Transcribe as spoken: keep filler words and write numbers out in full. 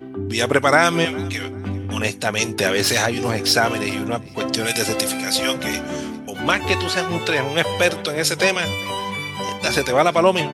voy a prepararme, porque honestamente a veces hay unos exámenes y unas cuestiones de certificación que por más que tú seas un, un experto en ese tema, se te va la paloma y